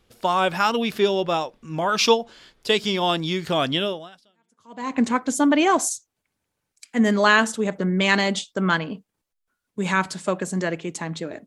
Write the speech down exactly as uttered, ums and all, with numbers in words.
Five, how do we feel about Marshall taking on UConn? You know, the last time- have to call back and talk to somebody else. And then last, we have to manage the money. We have to focus and dedicate time to it.